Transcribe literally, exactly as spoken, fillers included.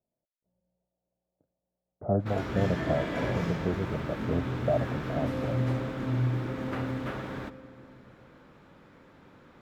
Cardinal Bonaparte participated in the First Vatican Council.